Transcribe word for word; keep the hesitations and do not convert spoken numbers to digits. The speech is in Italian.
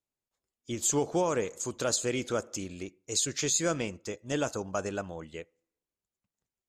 Il suo cuore fu trasferito a Tilly e successivamente nella tomba della moglie.